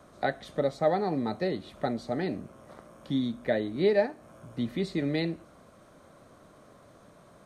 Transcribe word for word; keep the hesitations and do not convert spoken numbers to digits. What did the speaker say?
expressaven el mateix pensament. Qui caiguera difícilment